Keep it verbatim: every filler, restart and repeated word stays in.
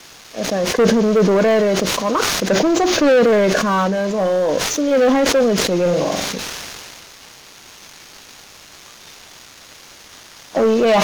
그 정도 노래를 듣거나 이제 콘서트를 가면서 취미를 활동을 즐기는 것 같아요. 어, 이게